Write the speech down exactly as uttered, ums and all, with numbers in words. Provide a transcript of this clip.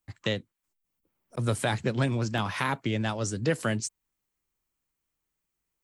that of the fact that Lynn was now happy and that was the difference.